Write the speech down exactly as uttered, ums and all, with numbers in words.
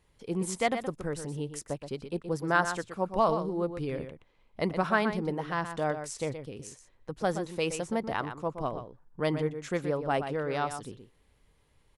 Instead of the person he expected, it was Master Cropole who appeared, and behind him in the half-dark staircase, the pleasant face of Madame Cropole, rendered trivial by curiosity.